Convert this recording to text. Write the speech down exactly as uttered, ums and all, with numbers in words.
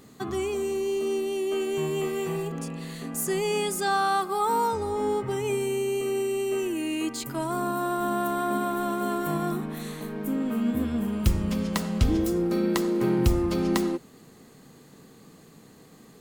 Сиза голубичка.